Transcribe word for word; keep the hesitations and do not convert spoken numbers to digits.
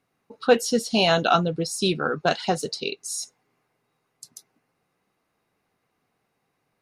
puts his hand on the receiver but hesitates.